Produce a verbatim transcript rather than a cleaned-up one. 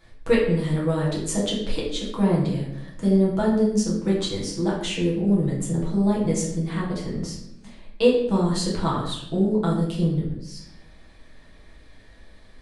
Britain had arrived at such a pitch of grandeur that an abundance of riches, luxury of ornaments, and a politeness of inhabitants, it far surpassed all other kingdoms.